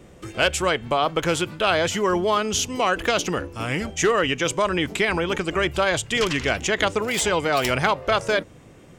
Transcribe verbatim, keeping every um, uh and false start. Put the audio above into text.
That's right, Bob, because at Dias, you are one smart customer. I am? Sure, you just bought a new Camry. Look at the great Dias deal you got. Check out the resale value and how about that